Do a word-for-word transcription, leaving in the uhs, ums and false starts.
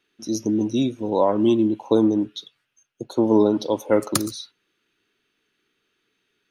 It is the medieval Armenian equivalent of Hercules.